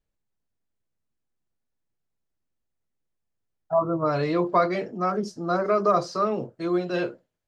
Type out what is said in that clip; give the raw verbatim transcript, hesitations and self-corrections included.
Ave Maria, eu paguei na, lic- na graduação, eu ainda